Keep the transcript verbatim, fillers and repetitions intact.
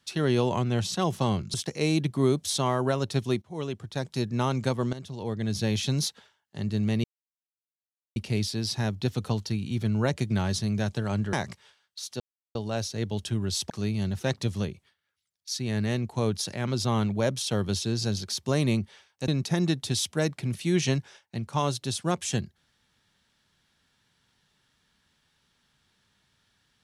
material on their cell phones. Most aid groups are relatively poorly protected non-governmental organizations, and in many cases have difficulty even recognizing that they're under attack, still less able to respond and effectively. C N N quotes Amazon Web Services as explaining that it intended to spread confusion and cause disruption.